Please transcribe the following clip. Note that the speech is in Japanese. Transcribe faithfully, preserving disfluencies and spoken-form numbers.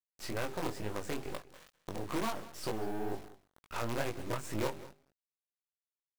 違うかもしれませんけど、僕はそう考えてますよ。